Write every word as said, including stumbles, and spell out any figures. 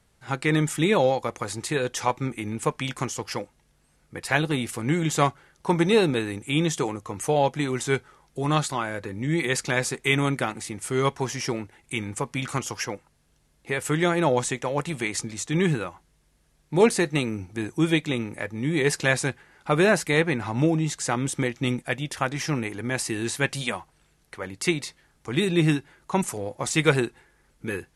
har gennem flere år repræsenteret toppen inden for bilkonstruktion. Med talrige fornyelser, kombineret med en enestående komfortoplevelse, understreger den nye S-klasse endnu engang sin førerposition inden for bilkonstruktion. Her følger en oversigt over de væsentligste nyheder. Målsætningen ved udviklingen af den nye S-klasse har været at skabe en harmonisk sammensmeltning af de traditionelle Mercedes-værdier: kvalitet, pålidelighed, komfort og sikkerhed, med